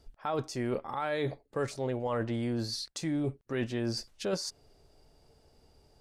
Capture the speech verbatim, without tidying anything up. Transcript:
how to. I personally wanted to use two bridges just